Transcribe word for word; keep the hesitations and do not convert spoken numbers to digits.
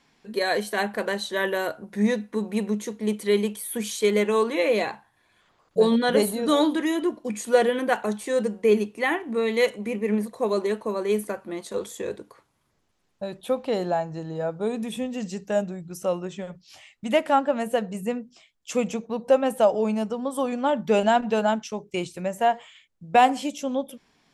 Ya işte arkadaşlarla büyük bu bir buçuk litrelik su şişeleri oluyor ya. Evet. Onlara Ve su diyorsun dolduruyorduk. Uçlarını da açıyorduk delikler. Böyle birbirimizi kovalaya kovalaya ıslatmaya çalışıyorduk. evet, çok eğlenceli ya. Böyle düşününce cidden duygusallaşıyorum. Bir de kanka mesela bizim çocuklukta mesela oynadığımız oyunlar dönem dönem çok değişti. Mesela ben hiç unutmuyorum.